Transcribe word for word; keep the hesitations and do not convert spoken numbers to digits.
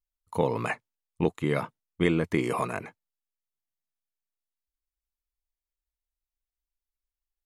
kolme. Lukija Ville Tiihonen.